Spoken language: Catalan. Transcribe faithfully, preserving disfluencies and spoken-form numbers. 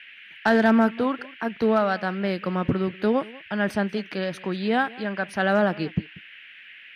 El dramaturg actuava també com a productor en el sentit que escollia i encapçalava l'equip.